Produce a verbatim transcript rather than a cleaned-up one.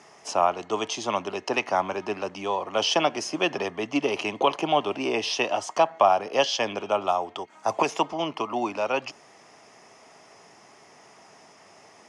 sale dove ci sono delle telecamere della Dior. La scena che si vedrebbe è di lei che in qualche modo riesce a scappare e a scendere dall'auto. A questo punto lui la raggiunge